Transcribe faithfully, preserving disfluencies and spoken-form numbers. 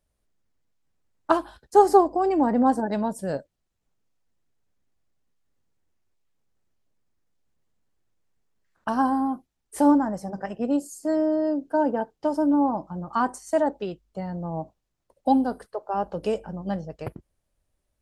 あ、そうそう、ここにもあります、あります。ああ、そうなんですよ。なんかイギリスがやっとその、あのアーツセラピーってあの音楽とかあとゲ、あの何でしたっけ